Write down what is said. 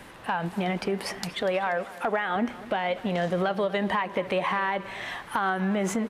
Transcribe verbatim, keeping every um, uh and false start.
um, nanotubes actually are around, but you know the level of impact that they had um, isn't